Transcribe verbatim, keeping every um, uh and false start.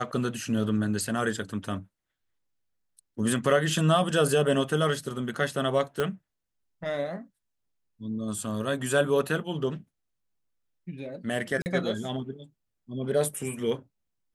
hakkında düşünüyordum ben de. Seni arayacaktım tam. Bu bizim Prag için ne yapacağız ya? Ben otel araştırdım. Birkaç tane baktım. He, Ondan sonra güzel bir otel buldum. güzel. Ne Merkezde böyle kadar? ama biraz, ama biraz tuzlu.